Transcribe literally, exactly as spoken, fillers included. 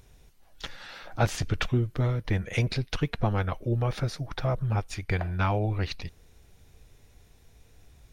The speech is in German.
Als die Betrüger den Enkeltrick bei meiner Oma versucht haben, hat sie genau richtig